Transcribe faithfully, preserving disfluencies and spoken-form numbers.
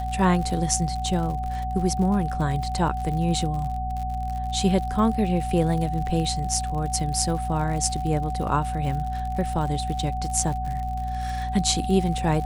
trying to listen to Job, who was more inclined to talk than usual. She had conquered her feeling of impatience towards him so far as to be able to offer him her father's rejected supper, and she even tried